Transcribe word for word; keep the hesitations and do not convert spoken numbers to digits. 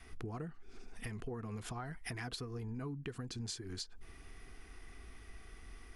water and pour it on the fire, and absolutely no difference ensues.